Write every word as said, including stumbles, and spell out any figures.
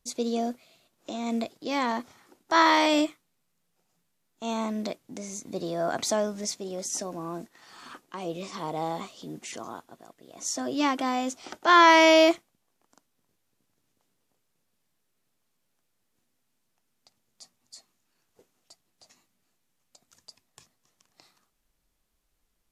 this video. And yeah, bye. And this video, I'm sorry this video is so long. I just had a huge lot of L P S. So yeah, guys, bye.